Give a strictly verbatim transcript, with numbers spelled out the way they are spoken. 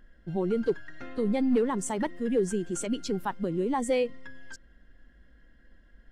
Hồ liên tục, tù nhân nếu làm sai bất cứ điều gì thì sẽ bị trừng phạt bởi lưới laser.